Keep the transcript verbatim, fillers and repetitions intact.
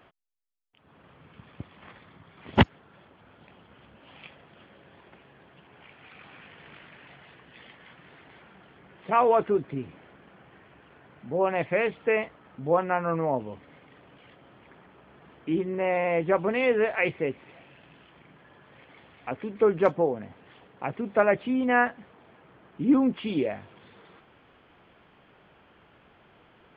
Ciao a tutti, buone feste, buon anno nuovo. In eh, giapponese Aisetsu, a tutto il Giappone, a tutta la Cina, Yun Chia.